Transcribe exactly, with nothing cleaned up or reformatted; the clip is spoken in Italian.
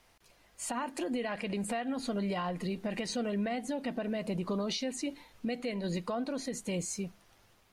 Sartre dirà che l'inferno sono gli altri perché sono il mezzo che permette di conoscersi mettendosi contro se stessi.